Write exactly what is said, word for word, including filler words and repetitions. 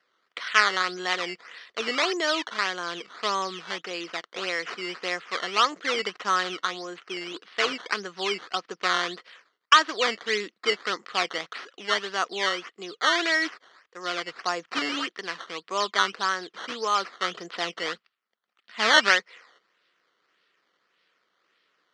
Caroline Lennon. Now, you may know Caroline from her days at Air. She was there for a long period of time and was the face and the voice of the brand as it went through different projects, whether that was new owners, the rollout of five G, the National Broadband Plan. She was front and centre. However,